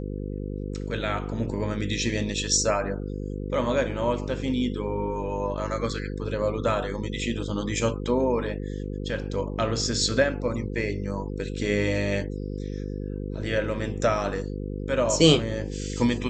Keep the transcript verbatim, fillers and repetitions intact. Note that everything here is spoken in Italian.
quella comunque come mi dicevi è necessaria, però magari una volta finito è una cosa che potrei valutare, come dici tu sono diciotto ore, certo allo stesso tempo è un impegno perché a livello mentale, però Sì. come, come in